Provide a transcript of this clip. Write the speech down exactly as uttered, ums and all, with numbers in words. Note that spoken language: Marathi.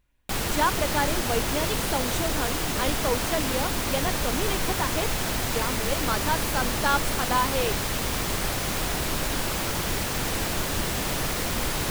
ज्या प्रकारे वैज्ञानिक संशोधन आणि कौशल्य यांना कमी लेखत आहेत, त्यामुळे माझा संताप झाला आहे.